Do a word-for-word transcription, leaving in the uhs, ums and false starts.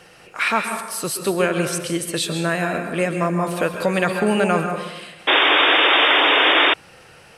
haft så stora livskriser som när jag blev mamma, för att kombinationen av